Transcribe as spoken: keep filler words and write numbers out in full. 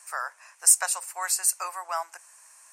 The Special Forces overwhelmed the